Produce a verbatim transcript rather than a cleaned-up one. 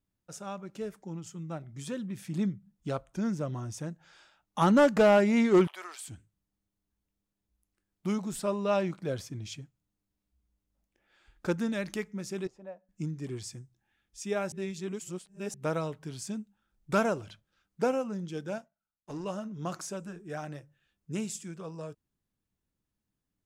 Ashab-ı Kehf konusundan güzel bir film yaptığın zaman sen ana gayeyi öldürürsün. Duygusallığa yüklersin işi. Kadın erkek meselesine indirirsin. Siyasi daraltırsın. Daralır. Daralınca da Allah'ın maksadı, yani ne istiyordu Allah?